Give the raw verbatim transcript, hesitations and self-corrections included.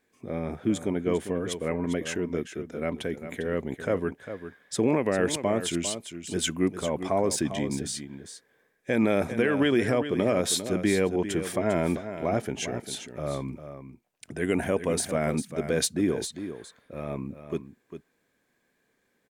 uh, who's going to go first, but I want to make sure that, that, that I'm taken care of and covered. So one of our sponsors is a group called Policy Genius. And, uh, and they're uh, really they're helping really us helping to be able to, to, able find to find life insurance. Life insurance. Um, um, they're going to help us find, help us find the best deals. The best deals. Um, um, with, with